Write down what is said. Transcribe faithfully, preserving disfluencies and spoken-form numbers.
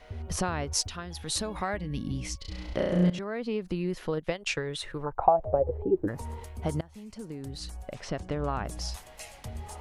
Besides, times were so hard in the East that the majority of the youthful adventurers who were caught by the fever had nothing to lose except their lives.